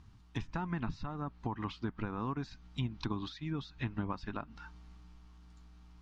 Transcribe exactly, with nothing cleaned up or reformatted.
Está amenazada por los depredadores introducidos en Nueva Zelanda.